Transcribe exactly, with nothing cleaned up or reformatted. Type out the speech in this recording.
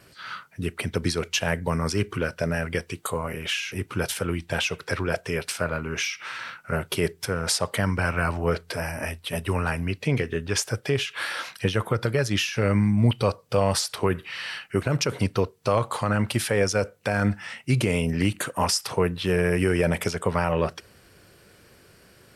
Egyébként a bizottságban az épületenergetika és épületfelújítások területért felelős két szakemberrel volt egy, egy online meeting, egy egyeztetés, és gyakorlatilag ez is mutatta azt, hogy ők nem csak nyitottak, hanem kifejezetten igénylik azt, hogy jöjjenek ezek a vállalati